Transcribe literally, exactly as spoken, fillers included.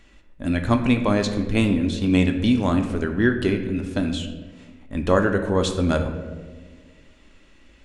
and accompanied by his companions, he made a beeline for the rear gate in the fence and darted across the meadow.